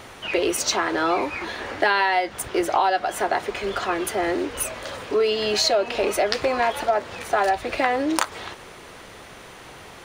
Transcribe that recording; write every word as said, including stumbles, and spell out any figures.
based channel that is all about South African content. We showcase everything that's about South Africans.